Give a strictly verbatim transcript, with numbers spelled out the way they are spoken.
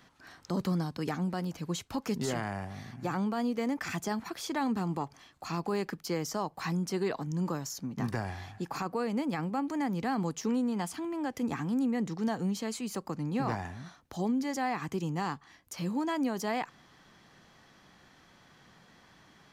너도 나도 양반이 되고 싶었겠죠. 예. 양반이 되는 가장 확실한 방법, 과거에 급제해서 관직을 얻는 거였습니다. 네. 이 과거에는 양반뿐 아니라 뭐 중인이나 상민 같은 양인이면 누구나 응시할 수 있었거든요. 네. 범죄자의 아들이나 재혼한 여자의